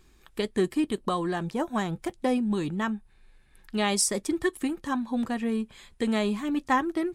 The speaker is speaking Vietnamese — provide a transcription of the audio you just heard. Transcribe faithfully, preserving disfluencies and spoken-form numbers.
kể từ khi được bầu làm giáo hoàng cách đây mười năm. Ngài sẽ chính thức viếng thăm Hungary từ ngày hai mươi tám đến